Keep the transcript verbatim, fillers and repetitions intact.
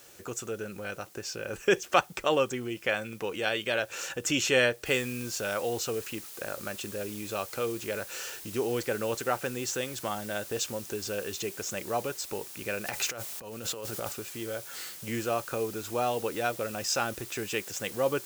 Gutted I didn't wear that this uh, this bank holiday weekend, but yeah, you get a, a t-shirt, pins. Uh, also, if you uh, mentioned there, you use our code. You get a you do always get an autograph in these things. Mine uh, this month is uh, is Jake the Snake Roberts, but you get an extra bonus autograph if you uh, use our code as well. But yeah, I've got a nice signed picture of Jake the Snake Roberts.